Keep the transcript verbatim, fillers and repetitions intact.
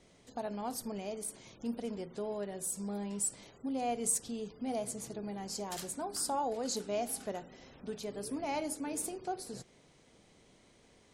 Para nós, mulheres empreendedoras, mães, mulheres que merecem ser homenageadas, não só hoje, véspera do Dia das Mulheres, mas em todos os